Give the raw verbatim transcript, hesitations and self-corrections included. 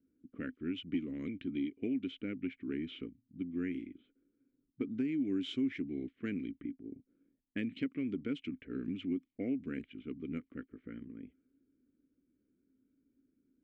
Crackers belonged to the old-established race of the Greys, but they were sociable, friendly people, and kept on the best of terms with all branches of the Nutcracker family.